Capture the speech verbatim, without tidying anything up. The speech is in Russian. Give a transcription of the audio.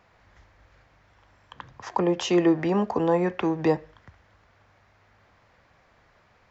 включи любимку на ютубе